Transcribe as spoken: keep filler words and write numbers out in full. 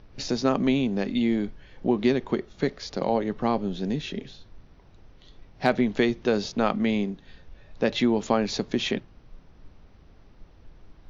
This does not mean that you will get a quick fix to all your problems and issues. Having faith does not mean that you will find sufficient